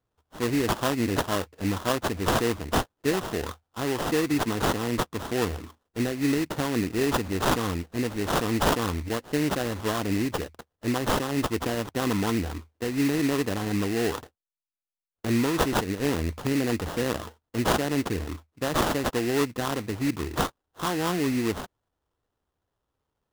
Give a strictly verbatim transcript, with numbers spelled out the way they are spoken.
for he has hardened his heart and the hearts of his servants. Therefore I will show these my signs before him, and that you may tell in the ears of your son and of your son's son what things I have wrought in Egypt, and my signs which I have done among them, that you may know that I am the Lord. And Moses and Aaron came in unto Pharaoh, and said unto him, Thus says the Lord God of the Hebrews, How long will you refuse